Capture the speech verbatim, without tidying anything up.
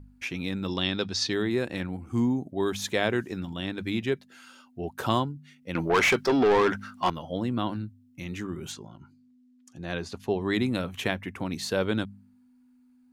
in the land of Assyria, and who were scattered in the land of Egypt will come and worship the Lord on the holy mountain in Jerusalem. And that is the full reading of chapter twenty-seven of